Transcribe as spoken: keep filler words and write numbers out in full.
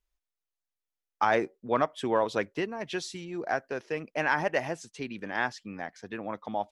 I went up to her. I was like, didn't I just see you at the thing? And I had to hesitate even asking that because I didn't want to come off